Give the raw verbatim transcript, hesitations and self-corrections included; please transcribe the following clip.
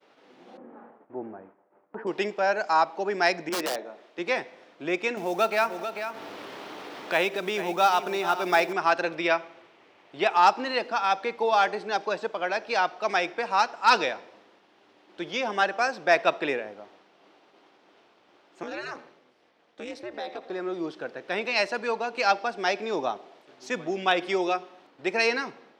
वो mic shooting पर आपको भी माइक दिया जाएगा, ठीक है, लेकिन होगा क्या होगा क्या कहीं कभी होगा आपने यहाँ पे माइक में हाथ रख दिया या आपने देखा आपके को आर्टिस्ट ने आपको ऐसे पकड़ा कि आपका माइक पे हाथ आ गया, तो ये हमारे पास बैकअप के लिए रहेगा, समझ रहे ना? तो ये इसलिए बैकअप के लिए हम लोग यूज करते हैं। कहीं कहीं ऐसा भी होगा कि आपके पास माइक नहीं होगा, सिर्फ बूम माइक ही होगा, दिख रहा है ना?